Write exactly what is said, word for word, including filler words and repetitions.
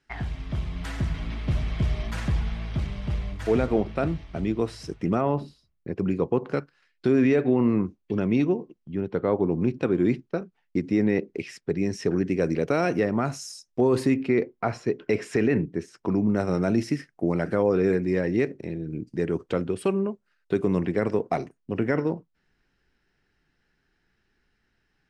Hola, ¿cómo están, amigos estimados en este público podcast? Estoy hoy día con un, un amigo y un destacado columnista, periodista, que tiene experiencia política dilatada y además puedo decir que hace excelentes columnas de análisis, como la acabo de leer el día de ayer en el Diario Austral de Osorno. Estoy con don Ricardo Albo. Don Ricardo,